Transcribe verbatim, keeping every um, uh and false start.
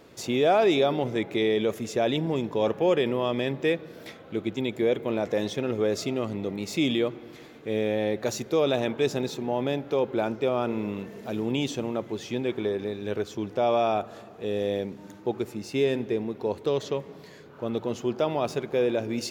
Necesidad, digamos, de que el oficialismo incorpore nuevamente lo que tiene que ver con la atención a los vecinos en domicilio. Eh, casi todas las empresas en ese momento planteaban al unísono una posición de que le, le, le resultaba eh, poco eficiente, muy costoso. Cuando consultamos acerca de las visitas,